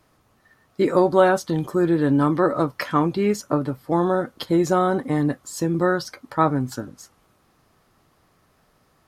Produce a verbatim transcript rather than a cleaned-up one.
The oblast included a number of counties of the former Kazan and Simbirsk provinces.